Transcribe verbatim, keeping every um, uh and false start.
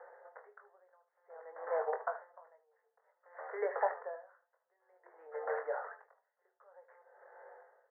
Découvrez l'anticerne numéro un en Amérique. L'effaçeur de Maybelline New York.